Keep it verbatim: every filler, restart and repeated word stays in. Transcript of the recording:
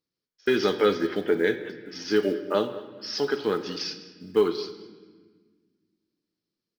seize impasse des Fontanettes, zéro un, cent quatre-vingt-dix, Boz